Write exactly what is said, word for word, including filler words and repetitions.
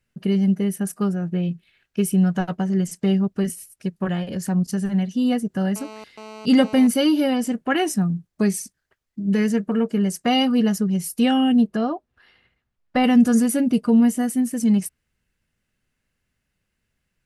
creyente de esas cosas, de que si no tapas el espejo, pues que por ahí, o sea, muchas energías y todo eso. Y lo pensé y dije, debe ser por eso, pues debe ser por lo que el espejo y la sugestión y todo. Pero entonces sentí como esa sensación